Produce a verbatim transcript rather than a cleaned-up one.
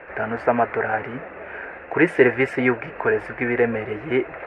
z'amadolari kuri serivisi y'ubwikorezi bw'ibiremereye